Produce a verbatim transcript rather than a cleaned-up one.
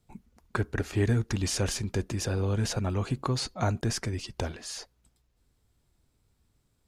que prefiere utilizar sintetizadores analógicos antes que digitales.